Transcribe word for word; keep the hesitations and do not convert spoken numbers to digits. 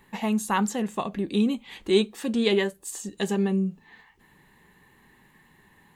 have en samtale for at blive enig. Det er ikke fordi, at jeg, altså man,